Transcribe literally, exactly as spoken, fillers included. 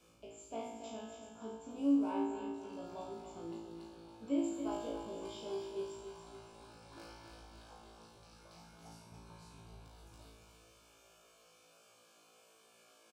Expenditure continue rising in the long term. This budget position is